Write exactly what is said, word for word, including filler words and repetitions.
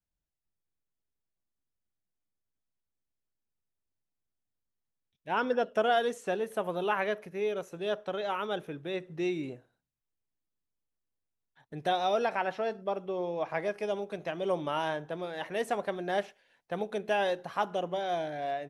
يا عم ده الطريقة لسه لسه فاضل لها حاجات كتير، اصل دي الطريقة عمل في البيت دي. انت اقول لك على شوية برضو حاجات كده ممكن تعملهم معاها. انت ما... احنا لسه ما كملناش. انت ممكن تع- تحضر بقى.